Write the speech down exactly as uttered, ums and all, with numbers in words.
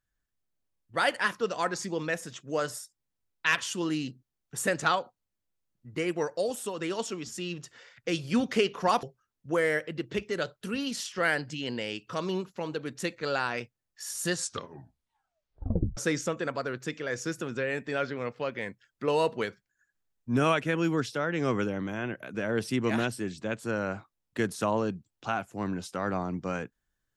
Right after the Arecibo message was actually sent out, they were also they also received a U K crop where it depicted a three-strand D N A coming from the reticuli system. Say something about the reticuli system. Is there anything else you want to fucking blow up with? No, I can't believe we're starting over there, man. The Arecibo yeah. message, that's a good solid platform to start on. But